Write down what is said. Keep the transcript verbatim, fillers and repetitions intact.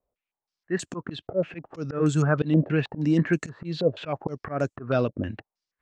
This book is perfect for those who have an interest in the intricacies of software product development.